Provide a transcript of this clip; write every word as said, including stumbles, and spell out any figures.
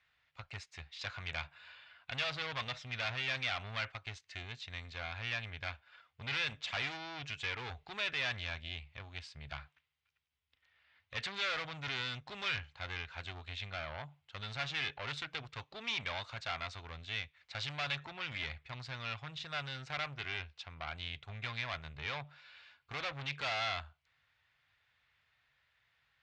팟캐스트 시작합니다. 안녕하세요. 반갑습니다. 한량의 아무말 팟캐스트 진행자 한량입니다. 오늘은 자유 주제로 꿈에 대한 이야기 해보겠습니다. 애청자 여러분들은 꿈을 다들 가지고 계신가요? 저는 사실 어렸을 때부터 꿈이 명확하지 않아서 그런지 자신만의 꿈을 위해 평생을 헌신하는 사람들을 참 많이 동경해 왔는데요. 그러다 보니까